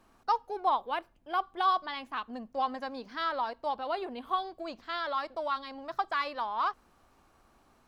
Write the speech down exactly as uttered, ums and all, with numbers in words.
ก็กูบอกว่ารอบๆแมลงสาบหนึ่งตัวมันจะมีอีกห้าร้อยตัวแปลว่าอยู่ในห้องกูอีกห้าร้อยตัวไงมึงไม่เข้าใจหรอ